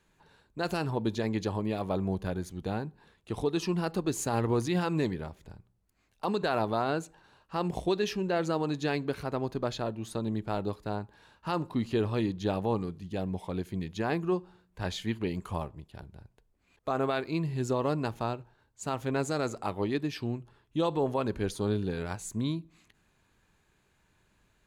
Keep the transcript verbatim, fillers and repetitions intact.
نه تنها به جنگ جهانی اول معترض بودن که خودشون حتی به سربازی هم نمی رفتن، اما در عوض هم خودشون در زمان جنگ به خدمات بشردوستانه می پرداختن، هم کویکرهای جوان و دیگر مخالفین جنگ رو تشویق به این کار می کردند. بنابراین هزاران نفر صرف نظر از عقایدشون یا به عنوان پرسنل رسمی